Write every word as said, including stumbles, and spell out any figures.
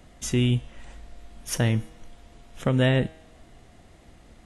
C, same. From there,